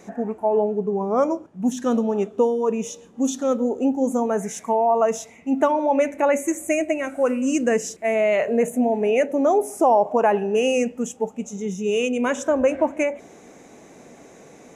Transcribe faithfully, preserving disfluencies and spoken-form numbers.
público ao longo do ano, buscando monitores, buscando inclusão nas escolas. Então, é um momento que elas se sentem acolhidas é, nesse momento, não só por alimentos, por kit de higiene, mas também porque